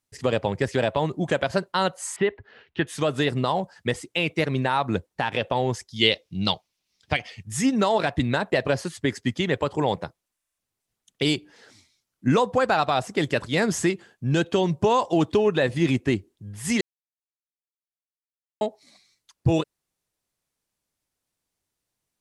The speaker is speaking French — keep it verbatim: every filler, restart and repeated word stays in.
qu'il va répondre? Qu'est-ce qu'il va répondre? Ou que la personne anticipe que tu vas dire non, mais c'est interminable ta réponse qui est non. Fait que dis non rapidement, puis après ça, tu peux expliquer, mais pas trop longtemps. Et l'autre point par rapport à ça, qui est le quatrième, c'est ne tourne pas autour de la vérité. Dis pour